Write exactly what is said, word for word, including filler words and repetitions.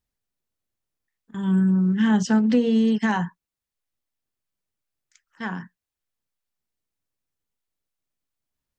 อืมค่ะโชคดีค่ะค่ะ